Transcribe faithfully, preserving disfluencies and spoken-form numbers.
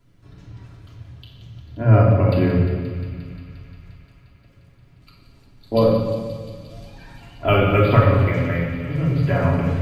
Ah, fuck you. What? I was, I was talking about the game, right? It's down.